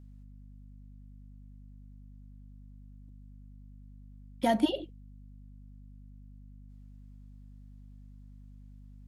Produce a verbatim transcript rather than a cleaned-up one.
क्या थी?